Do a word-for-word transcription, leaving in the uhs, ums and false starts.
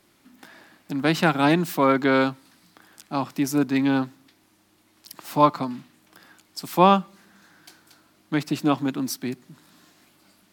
in welcher Reihenfolge auch diese Dinge vorkommen. Zuvor möchte ich noch mit uns beten.